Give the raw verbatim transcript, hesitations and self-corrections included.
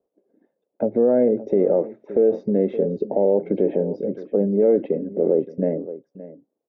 A variety of First Nations oral traditions explain the origin of the lake's name.